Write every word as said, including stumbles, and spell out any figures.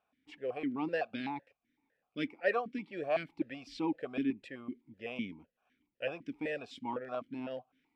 You go, hey, run that back. Like, I don't think you have to be so committed to game. I think the fan is smart enough now